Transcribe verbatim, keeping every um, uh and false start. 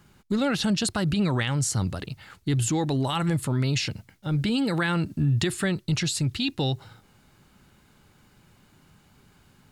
We learn a ton just by being around somebody. We absorb a lot of information. Um, being around different, interesting people